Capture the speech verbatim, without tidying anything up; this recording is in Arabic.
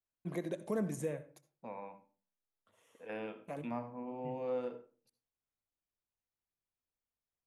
بجد ده كونان بالذات. اه. آه، يعني ما هو